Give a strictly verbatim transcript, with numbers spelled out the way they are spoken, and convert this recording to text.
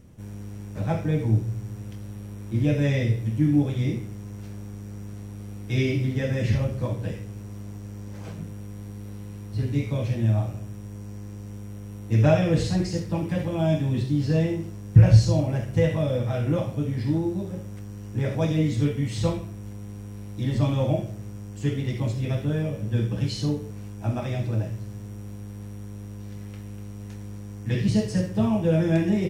Rappelez-vous, il y avait Dumouriez et il y avait Charlotte Corday. C'est le décor général. Et Barrère, le cinq septembre quatre-vingt-douze, disait « Plaçons la terreur à l'ordre du jour, les royalistes veulent du sang, ils en auront, celui des conspirateurs, de Brissot à Marie-Antoinette. » Le dix-sept septembre de la même année,